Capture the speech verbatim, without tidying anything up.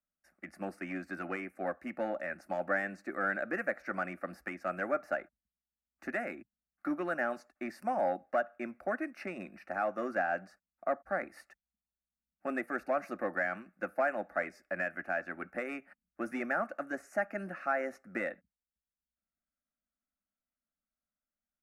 It's mostly used as a way for people and small brands to earn a bit of extra money from space on their website. Today, Google announced a small but important change to how those ads are priced. When they first launched the program, the final price an advertiser would pay was the amount of the second highest bid.